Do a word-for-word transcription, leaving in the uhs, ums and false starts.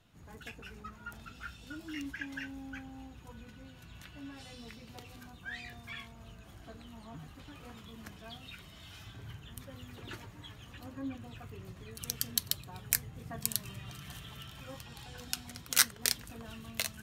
Kahit sasabihin mo, ano naman ito, COVID eh. Kaya malay mo, bigla yung maka, sabi mo, kapag sa airborne na daw. Ang ganyan daw kapag. O, ganyan daw kapag. Kasi nagpapapos, isabi mo niya. Pero kapag yung pinag, isa lamang